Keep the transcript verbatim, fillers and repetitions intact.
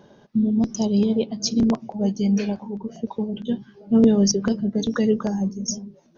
umumotari yari akirimo kubagendera bugufi ku buryo n'ubuyobozi bw'Akagari bwari bwahageze